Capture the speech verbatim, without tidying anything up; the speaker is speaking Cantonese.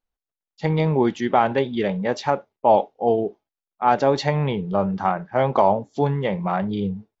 菁英會主辦的二零一七博鰲亞洲青年論壇香港歡迎晚宴